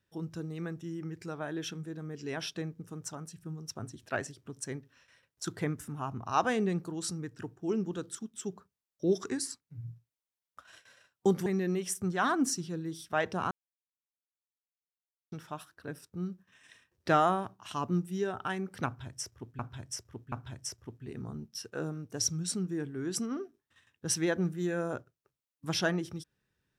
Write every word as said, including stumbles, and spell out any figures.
Unternehmen, die mittlerweile schon wieder mit Leerständen von zwanzig, fünfundzwanzig, dreißig Prozent zu kämpfen haben. Aber in den großen Metropolen, wo der Zuzug hoch ist mhm. und wo in den nächsten Jahren sicherlich weiter an Fachkräften, da haben wir ein Knappheitsproblem. Knappheitsproblem. Und ähm, das müssen wir lösen. Das werden wir wahrscheinlich nicht